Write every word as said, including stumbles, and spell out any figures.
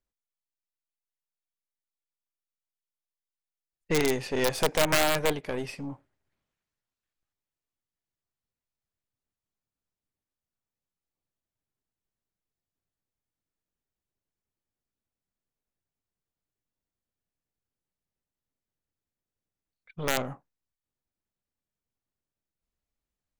Sí, sí, ese tema es delicadísimo. Claro.